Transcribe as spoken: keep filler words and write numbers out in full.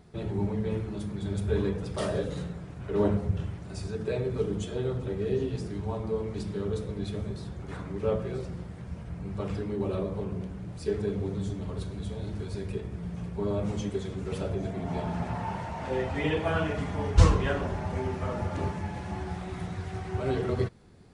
Me jugó muy bien con las condiciones predilectas para él, pero bueno, así es el tenis, lo luché, lo entregué y estoy jugando en mis peores condiciones, muy rápidas, un partido muy igualado con siete del mundo en sus mejores condiciones, entonces sé que puedo dar mucho y que soy muy versátil definitivamente. Eh, ¿Qué viene para el equipo colombiano? Bueno, yo creo que